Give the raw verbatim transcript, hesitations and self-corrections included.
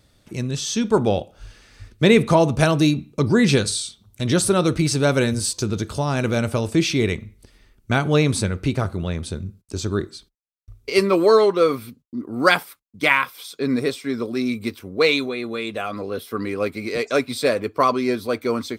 in the Super Bowl. Many have called the penalty egregious and just another piece of evidence to the decline of N F L officiating. Matt Williamson of Peacock and Williamson disagrees. In the world of ref gaffes in the history of the league, it's way, way, way down the list for me. Like, like you said, it probably is like going six